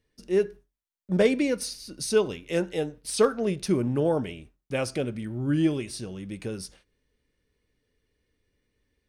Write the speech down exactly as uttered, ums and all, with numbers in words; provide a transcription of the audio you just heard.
it maybe it's silly, and and certainly to a normie, that's going to be really silly because